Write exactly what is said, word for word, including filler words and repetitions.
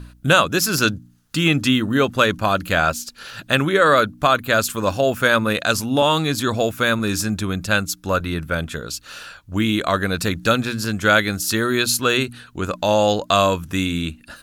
No, this is a D and D Real Play podcast, and we are a podcast for the whole family as long as your whole family is into intense, bloody adventures. We are going to take Dungeons and Dragons seriously with all of the